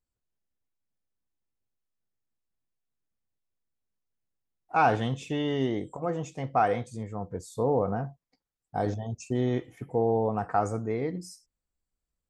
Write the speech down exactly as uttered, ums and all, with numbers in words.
Ah, a gente, como a gente tem parentes em João Pessoa, né? A gente ficou na casa deles